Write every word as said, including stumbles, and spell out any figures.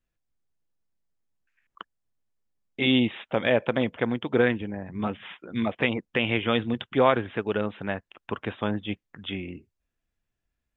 Isso, tam- é, também, porque é muito grande, né? Mas, mas tem, tem regiões muito piores de segurança, né? Por questões de, de,